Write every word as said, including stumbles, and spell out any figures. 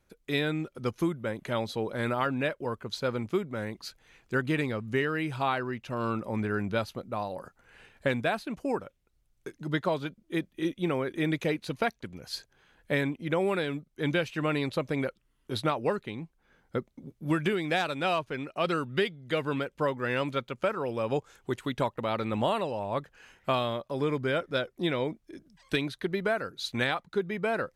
in the Food Bank Council and our network of seven food banks, they're getting a very high return on their investment dollar. And that's important because it, it, it you know, it indicates effectiveness. And you don't want to invest your money in something that is not working. We're doing that enough in other big government programs at the federal level, which we talked about in the monologue uh, a little bit, that, you know, things could be better. SNAP could be better.